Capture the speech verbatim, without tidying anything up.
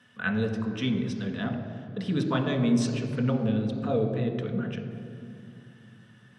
Analytical genius, no doubt, but he was by no means such a phenomenon as Poe appeared to imagine.